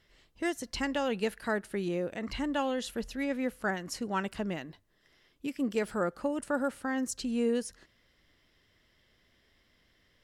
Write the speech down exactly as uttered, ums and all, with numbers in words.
Here's a ten dollars gift card for you and ten dollars for three of your friends who want to come in. You can give her a code for her friends to use.